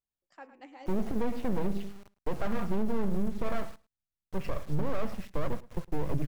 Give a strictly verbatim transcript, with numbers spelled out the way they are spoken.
cabe na realidade. Coincidentemente, eu tava vendo um vídeo que era... Poxa, não é essa história, porque é de